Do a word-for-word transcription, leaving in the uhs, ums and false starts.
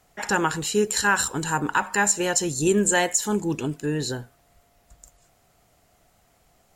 Reaktor machen viel Krach und haben Abgaswerte jenseits von Gut und Böse.